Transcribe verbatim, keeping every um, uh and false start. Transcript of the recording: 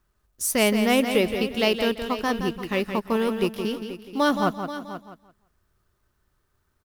চেন্নাইৰ ট্ৰেফিক লাইটত থকা ভিক্ষাৰীসকলক দেখি মই হত